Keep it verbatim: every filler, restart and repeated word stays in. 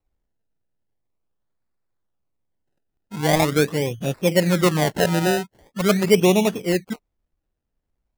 यार देखो ऐसे अगर मुझे मौका मिले, मतलब मुझे दोनों में से एक